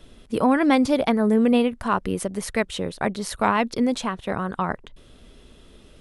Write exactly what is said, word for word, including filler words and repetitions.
The ornamented and illuminated copies of the scriptures are described in the chapter on art.